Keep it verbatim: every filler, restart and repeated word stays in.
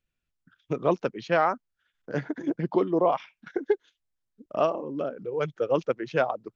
غلطة بإشاعة كله راح. آه والله، اللي هو أنت غلطة بإشاعة